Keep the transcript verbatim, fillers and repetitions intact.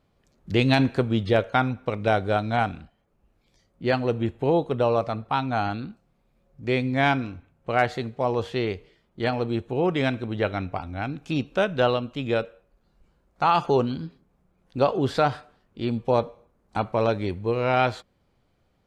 dengan kebijakan perdagangan yang lebih pro kedaulatan pangan, dengan pricing policy yang lebih pro dengan kebijakan pangan, kita dalam tiga tahun nggak usah import apalagi beras,